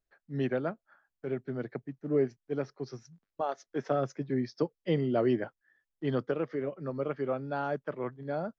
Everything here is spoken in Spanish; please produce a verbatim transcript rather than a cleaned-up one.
Mírala, pero el primer capítulo es de las cosas más pesadas que yo he visto en la vida. Y no te refiero, no me refiero a nada de terror ni nada,